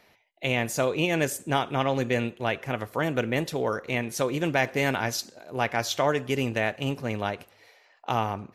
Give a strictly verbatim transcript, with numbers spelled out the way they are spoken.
And so Ian has not, not only been like kind of a friend, but a mentor. And so even back then, I, like I started getting that inkling, like, um,